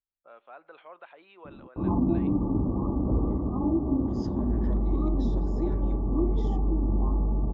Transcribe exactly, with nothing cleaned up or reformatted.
فهل ده الحوار ده حقيقي ولا ولا ولا ايه؟ بص هو من رأيي الشخصي يعني هو مش